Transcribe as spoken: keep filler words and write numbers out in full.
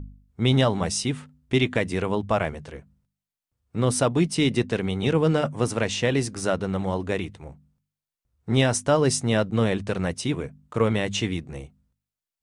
Менял массив, перекодировал параметры. Но события детерминированно возвращались к заданному алгоритму. Не осталось ни одной альтернативы, кроме очевидной.